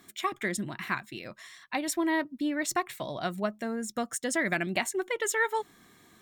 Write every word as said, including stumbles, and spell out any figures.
chapters and what have you. I just want to be respectful of what those books deserve. And I'm guessing that they deserve a